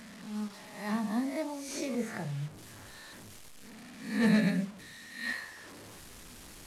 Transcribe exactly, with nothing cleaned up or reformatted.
いや、何でも欲しいですからね。